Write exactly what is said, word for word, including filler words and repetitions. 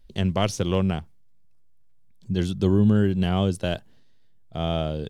and Barcelona. There's the rumor now is that uh,